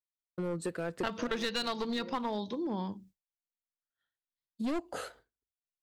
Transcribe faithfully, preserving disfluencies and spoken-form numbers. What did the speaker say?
olacak artık. Ha, projeden alım yapan oldu mu? Yok.